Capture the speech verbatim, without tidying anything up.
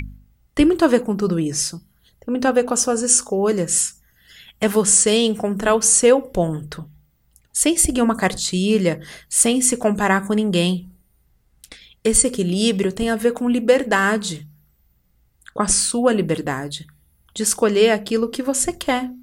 Tem muito a ver com tudo isso. Tem muito a ver com as suas escolhas. É você encontrar o seu ponto. Sem seguir uma cartilha, sem se comparar com ninguém. Esse equilíbrio tem a ver com liberdade. Com a sua liberdade. De escolher aquilo que você quer.